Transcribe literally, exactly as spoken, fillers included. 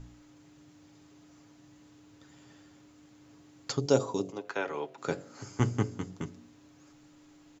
Тут охотно коробка.